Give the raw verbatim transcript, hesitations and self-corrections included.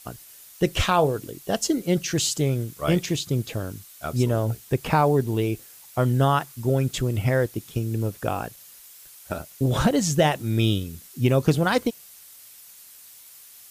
The cowardly. That's an interesting, right. interesting term. Absolutely. You know, the cowardly are not going to inherit the kingdom of God. Huh. What does that mean? You know, because when I think